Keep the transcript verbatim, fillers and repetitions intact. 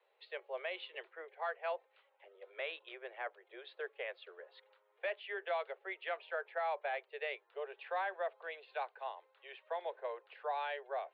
inflammation, improved heart health, and you may even have reduced their cancer risk. Fetch your dog a free Jumpstart trial bag today. Go to try rough greens dot com. Use promo code TRYROUGH.